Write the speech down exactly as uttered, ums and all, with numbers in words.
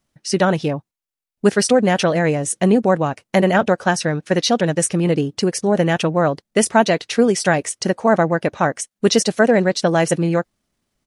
Sue Donahue. With restored natural areas, a new boardwalk, and an outdoor classroom for the children of this community to explore the natural world, this project truly strikes to the core of our work at Parks, which is to further enrich the lives of New York.